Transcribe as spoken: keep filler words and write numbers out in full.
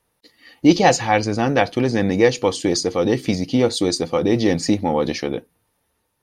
یکی از هرزه زن در طول زندگیش با سوء استفاده فیزیکی یا سوء استفاده جنسی مواجه شده.